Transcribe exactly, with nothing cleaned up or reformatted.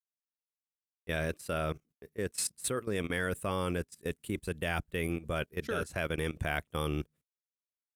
Yeah, it's uh, it's certainly a marathon. It's it keeps adapting, but it sure. does have an impact on